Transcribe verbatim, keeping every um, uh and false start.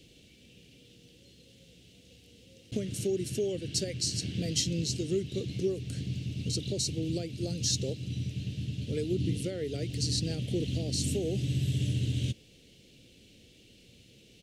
Point forty-four of a text mentions the Rupert Brook as a possible late lunch stop. Well, it would be very late because it's now quarter past four.